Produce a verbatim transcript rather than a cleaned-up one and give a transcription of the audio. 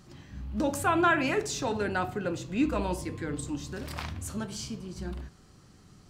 doksanlar reality şovlarından fırlamış büyük anons yapıyorum sonuçları. Sana bir şey diyeceğim.